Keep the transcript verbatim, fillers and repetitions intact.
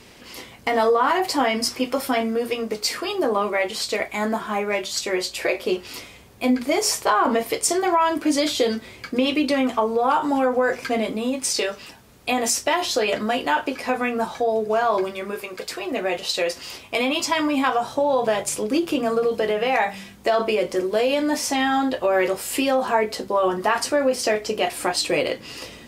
And a lot of times people find moving between the low register and the high register is tricky. And this thumb, if it's in the wrong position, may be doing a lot more work than it needs to. And especially, it might not be covering the hole well when you're moving between the registers. And anytime we have a hole that's leaking a little bit of air, there'll be a delay in the sound, or it'll feel hard to blow, and that's where we start to get frustrated.